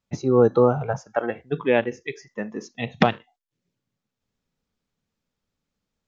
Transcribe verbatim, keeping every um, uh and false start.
masivo de todas las centrales nucleares existentes en España.